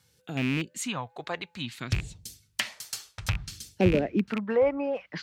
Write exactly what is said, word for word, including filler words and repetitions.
anni si occupa di P F A S. Allora, i problemi